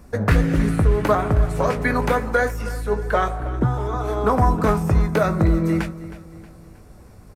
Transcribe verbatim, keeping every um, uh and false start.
Não one consider me.